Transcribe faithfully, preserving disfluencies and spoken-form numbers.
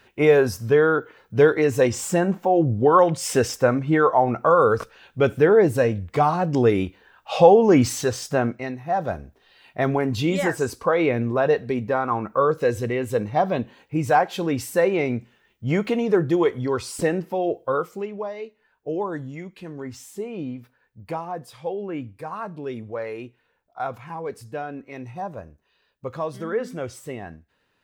is there, there is a sinful world system here on earth, but there is a godly, holy system in heaven. And when Jesus yes. is praying, let it be done on earth as it is in heaven, he's actually saying, you can either do it your sinful earthly way, or you can receive God's holy, godly way of how it's done in heaven, because mm-hmm. there is no sin.